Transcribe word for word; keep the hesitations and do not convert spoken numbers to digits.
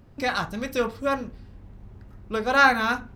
แกอาจจะไม่เจอเพื่อนเลยก็ได้นะ